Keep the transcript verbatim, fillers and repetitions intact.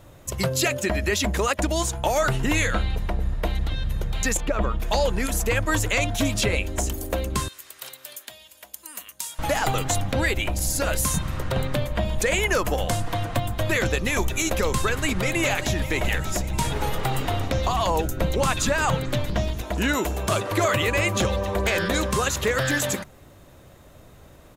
Ejected Edition collectibles are here! Discover all new stampers and keychains. That looks pretty sustainable. They're the new eco-friendly mini action figures. Uh-oh, watch out! You, a guardian angel, and new plush characters to